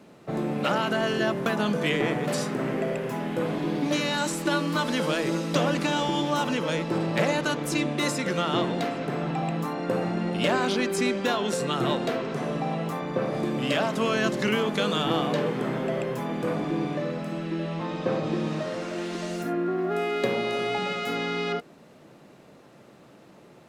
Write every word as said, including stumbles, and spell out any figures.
Надо ли об этом петь? Не останавливай, только улавливай этот тебе сигнал. Я же тебя узнал, я твой открыл канал.